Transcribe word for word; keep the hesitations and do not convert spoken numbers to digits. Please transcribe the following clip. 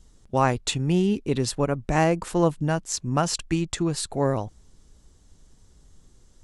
Why, to me it is what a bag full of nuts must be to a squirrel.